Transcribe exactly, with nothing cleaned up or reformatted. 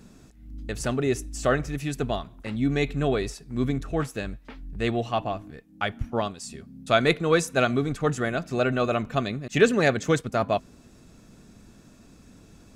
If somebody is starting to defuse the bomb and you make noise moving towards them, they will hop off of it. I promise you. So I make noise that I'm moving towards Reyna to let her know that I'm coming. She doesn't really have a choice but to hop off.